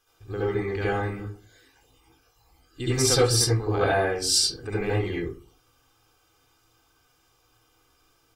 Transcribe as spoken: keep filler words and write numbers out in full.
Loading again. Even so simple as the menu.